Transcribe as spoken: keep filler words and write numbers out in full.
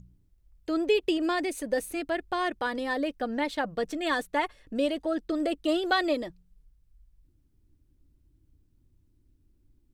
तुं'दी टीमा दे सदस्यें पर भार पाने आह्‌ले कम्मै शा बचने आस्तै मेरे कोल तुं'दे केईं ब्हान्ने न।